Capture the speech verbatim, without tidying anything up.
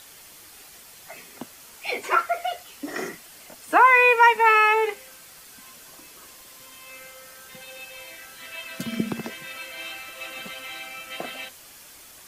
Sorry. Sorry, my bad.